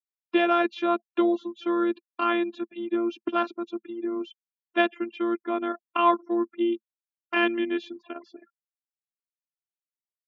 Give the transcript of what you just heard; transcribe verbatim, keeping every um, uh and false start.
Deadite shot, Dawson turret, ion torpedoes, plasma torpedoes, veteran turret gunner, R four P, and munitions failsafe.